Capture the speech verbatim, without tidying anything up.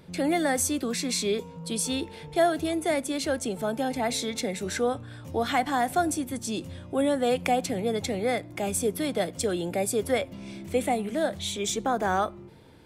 承认了吸毒事实。据悉，朴有天在接受警方调查时陈述说：“我害怕放弃自己，我认为该承认的承认，该谢罪的就应该谢罪。”非凡娱乐实时报道。